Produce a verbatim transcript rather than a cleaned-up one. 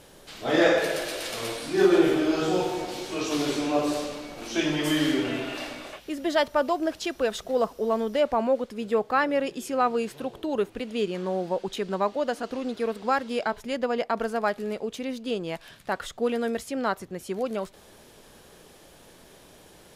Маяк. Следование произошло сто восемнадцать. Нарушений не выявлено. Избежать подобных ЧП в школах Улан-Удэ помогут видеокамеры и силовые структуры. В преддверии нового учебного года сотрудники Росгвардии обследовали образовательные учреждения. Так, в школе номер семнадцать на сегодня